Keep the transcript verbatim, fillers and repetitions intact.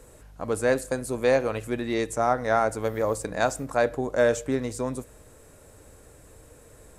Aber selbst wenn es so wäre und ich würde dir jetzt sagen, ja, also wenn wir aus den ersten drei äh, Spielen nicht so und so